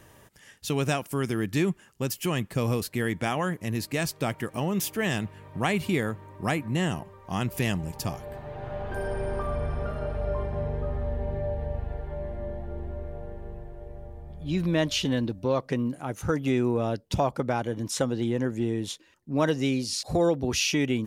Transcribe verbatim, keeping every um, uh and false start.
So without further ado, let's join co-host Gary Bauer and his guest, Doctor Owen Strachan, right here, right now on Family Talk. You've mentioned in the book, and I've heard you uh, talk about it in some of the interviews, one of these horrible shootings